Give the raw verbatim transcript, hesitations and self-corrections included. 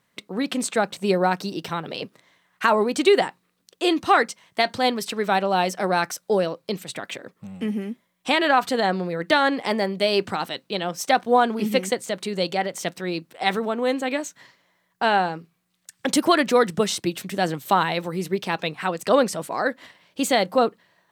reconstruct the Iraqi economy. How are we to do that? In part, that plan was to revitalize Iraq's oil infrastructure. Mm-hmm. Hand it off to them when we were done, and then they profit. You know, step one, we mm-hmm. fix it. Step two, they get it. Step three, everyone wins, I guess. Um, and to quote a George Bush speech from two thousand five, where he's recapping how it's going so far, he said, quote,